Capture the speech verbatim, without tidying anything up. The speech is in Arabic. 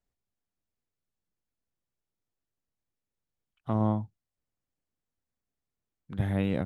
اه، ده حقيقة